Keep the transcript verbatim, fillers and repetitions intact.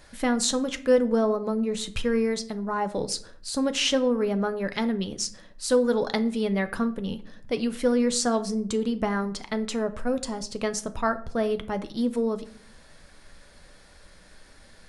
You found so much goodwill among your superiors and rivals, so much chivalry among your enemies, so little envy in their company, that you feel yourselves in duty bound to enter a protest against the part played by the evil of